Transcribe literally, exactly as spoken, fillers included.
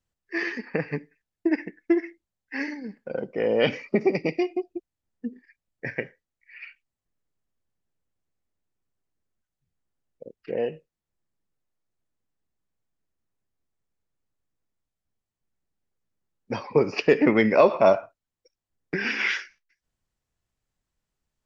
Ok. Ok. Đầu xe mình ốc hả?